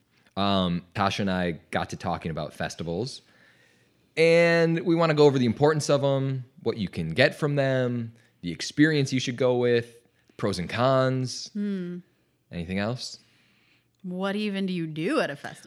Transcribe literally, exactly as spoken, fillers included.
Um, Tasha and I got to talking about festivals, and we want to go over the importance of them, what you can get from them, the experience you should go with, pros and cons. Hmm. Anything else? What even do you do at a festival?